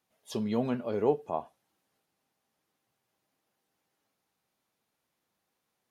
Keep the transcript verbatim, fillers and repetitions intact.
Zum jungen Europa.